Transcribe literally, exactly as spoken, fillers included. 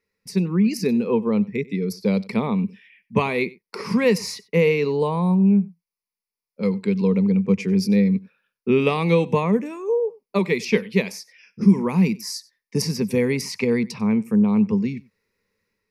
and Reason over on Pathos dot com by Chris A. Long. Oh, good Lord, I'm going to butcher his name. Longobardo? Okay, sure, yes. Who writes, "This is a very scary time for non-believers.